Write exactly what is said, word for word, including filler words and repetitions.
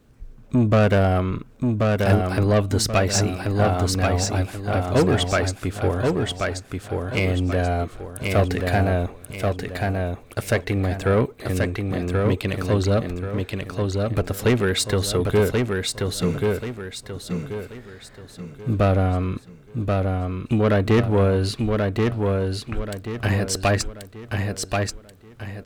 But um, but um, I, I love the spicy. I, I love um, the spicy. I've, I've um, overspiced before. I've overspiced before, and uh, felt it kind of felt it kind of affecting my throat, affecting my throat, making it close up, making it close up. But the flavor is still so good. But the flavor is still so good. Flavor is still so good. But um. But um, what I did was, what I did was, what I did. I had spiced. I had spiced. I had.